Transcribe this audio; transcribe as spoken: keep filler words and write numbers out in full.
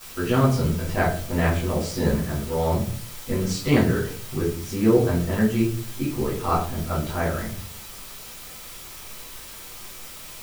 For Johnson attacked the national sin and wrong in the Standard with zeal and energy equally hot and untiring.